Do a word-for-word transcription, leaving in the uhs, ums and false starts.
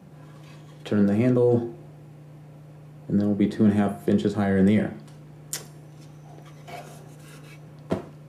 turn the handle, and then we'll be two and a half inches higher in the air.